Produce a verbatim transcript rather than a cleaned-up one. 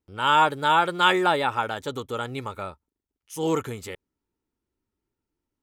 नाड नाड नाडला ह्या हाडाच्या दोतोरांनी म्हाका. चोर खंयचे!